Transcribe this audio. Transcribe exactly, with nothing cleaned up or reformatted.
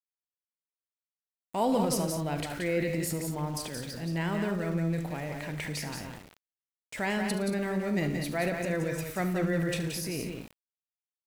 All of us on the left created these little monsters, and now they're roaming the quiet countryside. Trans women are women is right up there with From the River to the Sea.